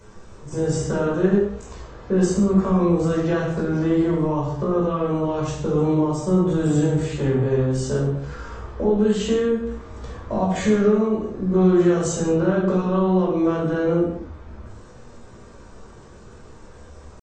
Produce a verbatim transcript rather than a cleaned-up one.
Biznesləri Respublikamıza gətirdiyi vaxtda rayonlaşdırılmasına düzgün fikir verilsin. Odur ki, Abşeron bölgəsində Qaralab mədəni